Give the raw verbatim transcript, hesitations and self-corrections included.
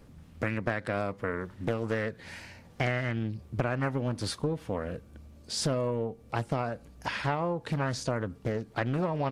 bring it back up or build it. And but I never went to school for it. So I thought, how can I start a bit? I knew I wanted